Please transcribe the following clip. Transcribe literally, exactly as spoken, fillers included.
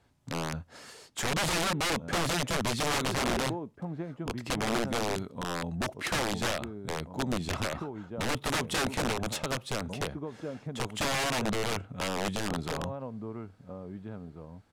네. 저도 사실 뭐 평생 좀 미지근하게 사는데 평생 좀 미지근하게 그 어, 목표이자 그, 네, 꿈이자 목표이자, 너무 뜨겁지 않게 네, 너무 차갑지 않게, 너무 뜨겁지 않게 적정한 온도를 어, 유지하면서 적정한 온도를 어, 유지하면서